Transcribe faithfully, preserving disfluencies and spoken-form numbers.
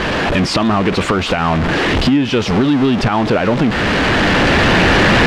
and somehow gets a first down. He is just really, really talented. I don't think